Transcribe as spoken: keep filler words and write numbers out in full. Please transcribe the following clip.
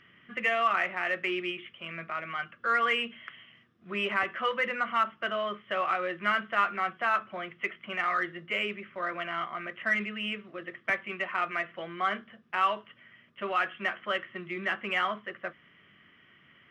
ago, I had a baby. She came about a month early. We had COVID in the hospital, so I was nonstop, nonstop, pulling sixteen hours a day before I went out on maternity leave. Was expecting to have my full month out to watch Netflix and do nothing else except